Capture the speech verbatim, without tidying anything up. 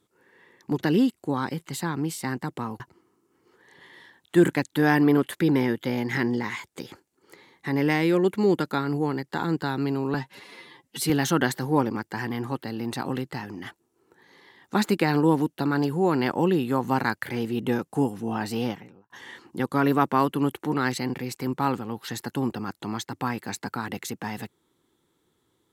Mutta liikkua ette saa missään tapauksessa. Tyrkättyään minut pimeyteen hän lähti. Hänellä ei ollut muutakaan huonetta antaa minulle, sillä sodasta huolimatta hänen hotellinsa oli täynnä. Vastikään luovuttamani huone oli jo varakreivi de Courvoisierilla, joka oli vapautunut Punaisen Ristin palveluksesta tuntemattomasta paikasta kahdeksi päiväksi.